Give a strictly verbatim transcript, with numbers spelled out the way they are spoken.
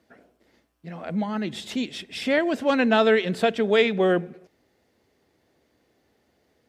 You know, admonish, teach, share with one another in such a way where